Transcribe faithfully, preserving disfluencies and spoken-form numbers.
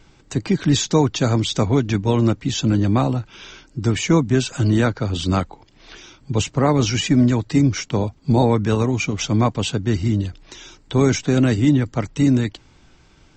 Таких лістов цягам стагоддзя было напісана нямала, да ўсё без аніякага знаку. Бо справа зусім не ў тым, што мова беларусаў сама па сабе гіне. Тое, што яна гіне партыйнай